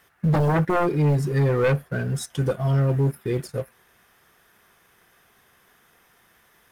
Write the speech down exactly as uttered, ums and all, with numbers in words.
The motto is a reference to the honorable fates of